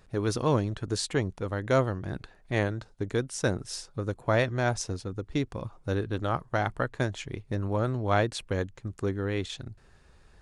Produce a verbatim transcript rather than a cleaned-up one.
It was owing to the strength of our government and the good sense of the quiet masses of the people that it did not wrap our country in one widespread conflagration.